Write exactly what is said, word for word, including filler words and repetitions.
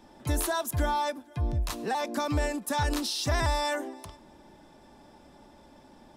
To subscribe, like, comment and share.